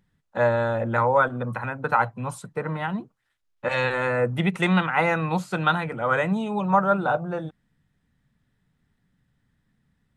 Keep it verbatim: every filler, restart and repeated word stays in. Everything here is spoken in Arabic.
آه اللي هو الامتحانات بتاعت نص الترم يعني. آه دي بتلم معايا نص المنهج الاولاني، والمره اللي قبل